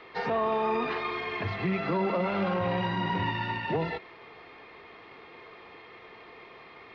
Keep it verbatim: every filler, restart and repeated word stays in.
So, as we go along, walk